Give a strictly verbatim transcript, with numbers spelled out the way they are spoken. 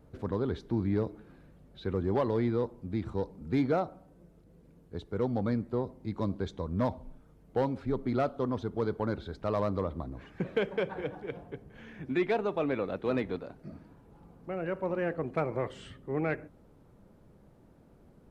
Foro del estudio, se lo llevó al oído, dijo, diga, esperó un momento y contestó, no, Poncio Pilato no se puede poner, se está lavando las manos. Ricardo Palmerola, tu anécdota. Bueno, yo podría contar dos. Una